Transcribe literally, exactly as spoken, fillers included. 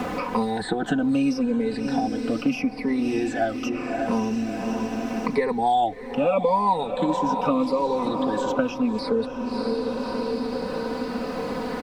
Uh, so it's an amazing, amazing comic book. Issue three is out. Um, get them all. Get them all. Cases of cons all over the place, especially in the source.